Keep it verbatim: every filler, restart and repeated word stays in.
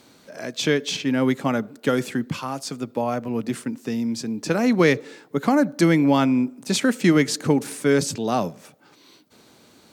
At church, you know, we kind of go through parts of the Bible or different themes, and today we're we're kind of doing one just for a few weeks called First Love.